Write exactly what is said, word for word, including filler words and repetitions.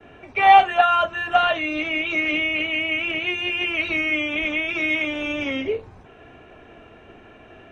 के रियाज लाई